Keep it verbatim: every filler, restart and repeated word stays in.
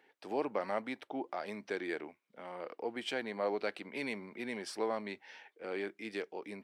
tvorba nábytku a interiéru. Obyčajným alebo takým iným, inými slovami je, ide o